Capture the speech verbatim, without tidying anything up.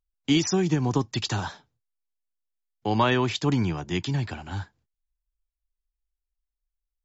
急いで戻ってきた。お前を一人にはできないからな。